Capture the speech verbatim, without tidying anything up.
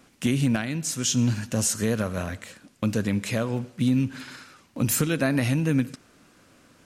Geh hinein zwischen das Räderwerk unter dem Cherubin und fülle deine Hände mit